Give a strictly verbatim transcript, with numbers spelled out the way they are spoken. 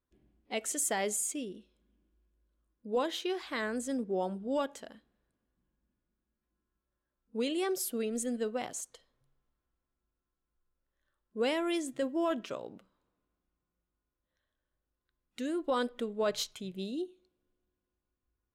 Exercise C. Wash your hands in warm water. William swims in the west. Where is the wardrobe? Do you want to watch T V?